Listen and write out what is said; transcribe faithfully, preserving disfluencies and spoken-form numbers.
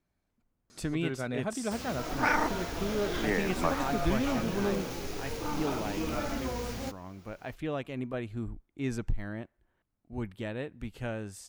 To me, it's, it's 합의를 하지 않았습니다. 그 I think it's an odd question. I feel like maybe this is wrong, but I feel like anybody who is a parent would get it because